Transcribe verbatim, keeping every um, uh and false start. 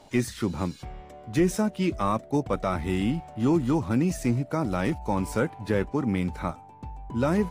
इस शुभम, जैसा कि आपको पता है, यो यो हनी सिंह का लाइव कॉन्सर्ट जयपुर में था। लाइव